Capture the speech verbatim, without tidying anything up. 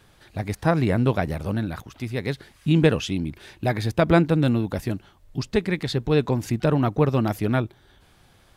la que está liando Gallardón en la justicia, que es inverosímil, la que se está plantando en educación. ¿Usted cree que se puede concitar un acuerdo nacional